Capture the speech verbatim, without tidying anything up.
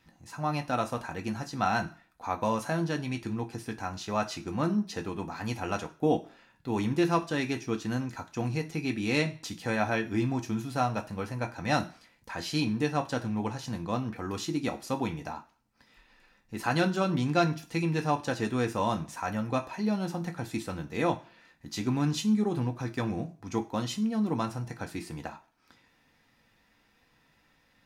상황에 따라서 다르긴 하지만 과거 사연자님이 등록했을 당시와 지금은 제도도 많이 달라졌고 또 임대사업자에게 주어지는 각종 혜택에 비해 지켜야 할 의무 준수사항 같은 걸 생각하면 다시 임대사업자 등록을 하시는 건 별로 실익이 없어 보입니다. 사 년 전 민간주택임대사업자 제도에선 사 년과 팔 년을 선택할 수 있었는데요. 지금은 신규로 등록할 경우 무조건 십 년으로만 선택할 수 있습니다.